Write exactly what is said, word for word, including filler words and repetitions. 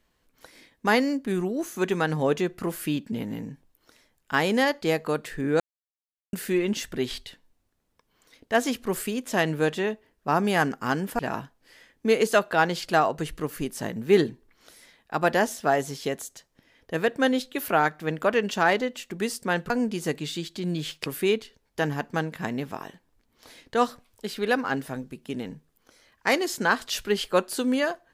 Meinen Beruf würde man heute Prophet nennen. Einer, der Gott hört und für ihn spricht. Dass ich Prophet sein würde, war mir am Anfang klar. Mir ist auch gar nicht klar, ob ich Prophet sein will. Aber das weiß ich jetzt. Da wird man nicht gefragt, wenn Gott entscheidet, du bist mein Prophet dieser Geschichte nicht Prophet, dann hat man keine Wahl. Doch, ich will am Anfang beginnen. Eines Nachts spricht Gott zu mir